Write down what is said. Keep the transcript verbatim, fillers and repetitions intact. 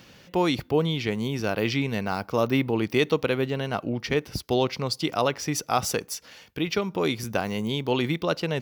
Po ich ponížení za režijné náklady boli tieto prevedené na účet spoločnosti Alexis Assets, pričom po ich zdanení boli vyplatené